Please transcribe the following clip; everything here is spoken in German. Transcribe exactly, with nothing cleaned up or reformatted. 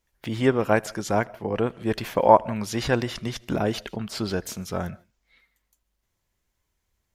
Wie hier bereits gesagt wurde, wird die Verordnung sicherlich nicht leicht umzusetzen sein.